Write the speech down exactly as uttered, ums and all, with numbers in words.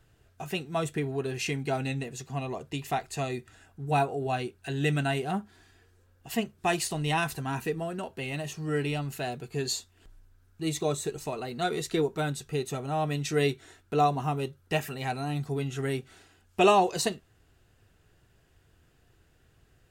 I think most people would have assumed going in that it was a kind of like de facto welterweight eliminator. I think based on the aftermath, it might not be, and it's really unfair because these guys took the fight late notice. Gilbert Burns appeared to have an arm injury. Belal Muhammad definitely had an ankle injury. Belal,